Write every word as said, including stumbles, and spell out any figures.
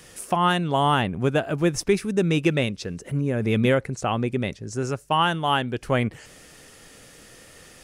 fine line with, a, with especially with the mega mansions and, you know, the American style mega mansions. There's a fine line between